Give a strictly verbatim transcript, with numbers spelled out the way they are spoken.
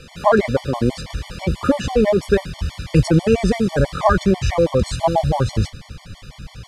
part of the funds, and quickly notes that it's amazing that a cartoon show about small horses